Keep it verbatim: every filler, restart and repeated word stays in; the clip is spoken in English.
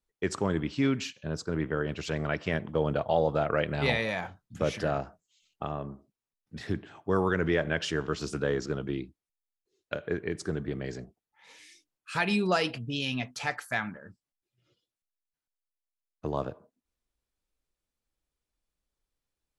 it's going to be huge and it's going to be very interesting. And I can't go into all of that right now. Yeah, yeah. But sure. uh, um, dude, where we're going to be at next year versus today is going to be, uh, it, it's going to be amazing. How do you like being a tech founder? I love it.